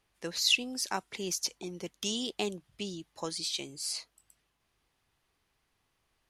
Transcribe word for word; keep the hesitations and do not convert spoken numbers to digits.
The strings are placed in the D and B positions.